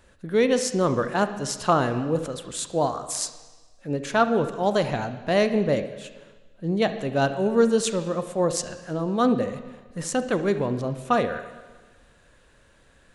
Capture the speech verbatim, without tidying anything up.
The greatest number at this time with us were squaws, and they traveled with all they had, bag and baggage, and yet they got over this river aforesaid, and on Monday they set their wigwams on fire.